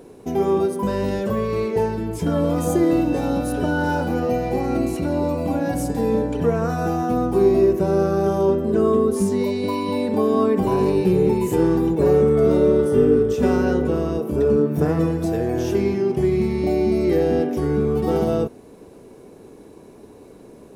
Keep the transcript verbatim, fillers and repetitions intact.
Rosemary and tossing of sparrow on snow-breasted brow, without no seam or needle, and the child of the mountain, she'll be a true love.